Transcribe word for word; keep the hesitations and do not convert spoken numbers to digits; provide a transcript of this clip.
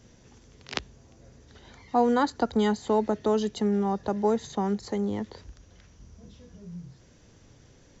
а у нас так не особо тоже темно тобой солнца нет